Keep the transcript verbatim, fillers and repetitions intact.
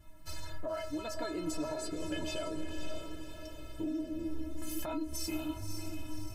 Alright, well let's go into the hospital then, shall we? Ooh, fancy.